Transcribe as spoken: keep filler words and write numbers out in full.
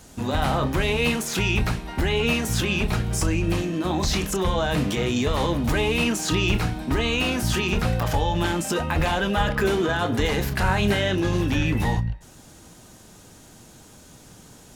ブレインスリープブレインスリープ睡眠の質を上げようブレインスリープブレインスリープパフォーマンス上がる枕で深い眠りを